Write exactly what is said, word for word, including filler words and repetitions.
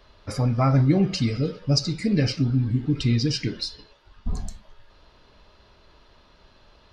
Davon waren Jungtiere, was die Kinderstuben-Hypothese stützt.